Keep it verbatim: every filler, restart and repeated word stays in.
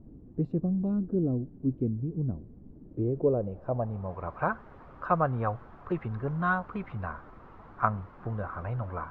बेसेबांबा गोलाव उइकेन्डनि उनाव बे गलानि खामानि मावग्राफ्रा खामानियाव फैफिनगोन ना फैफिना आं बुंनो हानाय नंला।